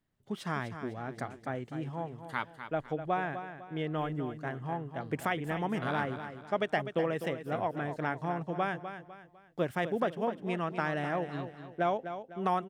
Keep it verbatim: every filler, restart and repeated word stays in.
ผู้ชายผัวกลับไปที่ห้องแล้วพบว่าเมียนอนอยู่กลางห้องแต่ปิดไฟอยู่นะมองไม่เห็นอะไรก็ไปแต่งตัวอะไรเสร็จแล้วออกมากลางห้องพบว่าเปิดไฟปุ๊บแบบว่าเมียนอนตายแล้วแล้วนอน